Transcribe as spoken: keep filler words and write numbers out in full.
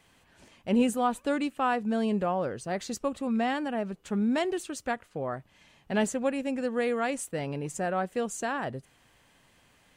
And he's lost thirty-five million dollars. I actually spoke to a man that I have a tremendous respect for. And I said, what do you think of the Ray Rice thing? And he said, oh, I feel sad.